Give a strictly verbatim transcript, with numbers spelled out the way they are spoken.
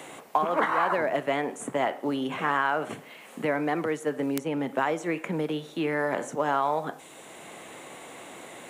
all of the other events that we have. There are members of the Museum Advisory Committee here as well.